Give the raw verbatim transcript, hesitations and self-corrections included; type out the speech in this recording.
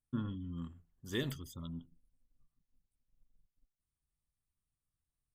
Hm, sehr interessant.